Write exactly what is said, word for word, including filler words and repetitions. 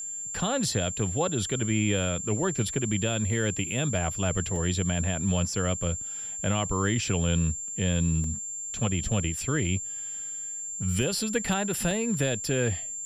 concept of what is going to be uh, the work that's going to be done here at the M B A F laboratories in Manhattan once they're up uh, and operational in in twenty twenty-three. This is the kind of thing that uh,